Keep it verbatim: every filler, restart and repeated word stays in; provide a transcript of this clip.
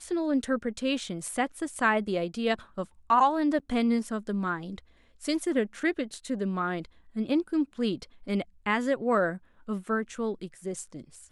personal interpretation sets aside the idea of all independence of the mind, since it attributes to the mind an incomplete and, as it were, a virtual existence.